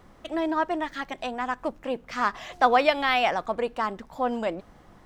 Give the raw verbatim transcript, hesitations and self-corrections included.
น้อยๆเป็นราคากันเองน่ารักกรุบกริบค่ะแต่ว่ายังไงอ่ะเราก็บริการทุกคนเหมือน